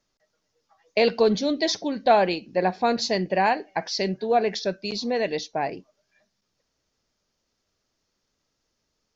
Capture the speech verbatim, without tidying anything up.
El conjunt escultòric de la font central accentua l'exotisme de l'espai.